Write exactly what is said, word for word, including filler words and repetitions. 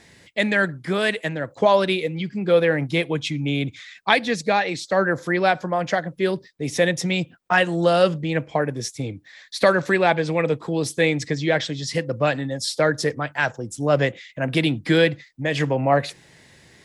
and they're good and they're quality, and you can go there and get what you need. I just got a starter free lab from On Track and Field. They sent it to me. I love being a part of this team. Starter free lab is one of the coolest things because you actually just hit the button and it starts it. My athletes love it, and I'm getting good measurable marks.